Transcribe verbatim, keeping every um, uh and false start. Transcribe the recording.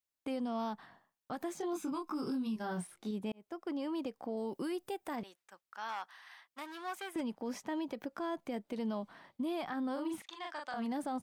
っていうのは、私もすごく海が好きで、特に海でこう浮いてたりとか、何もせずにこう下見てプカーってやってるのね、あの海好きな方は皆さん